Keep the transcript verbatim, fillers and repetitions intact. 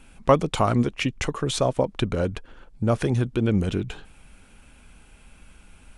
By the time that she took herself up to bed, nothing had been emitted.